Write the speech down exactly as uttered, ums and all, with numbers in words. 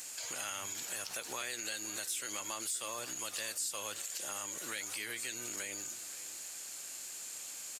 um, out that way, and then that's through my mum's side. My dad's side um, around Girrigan, around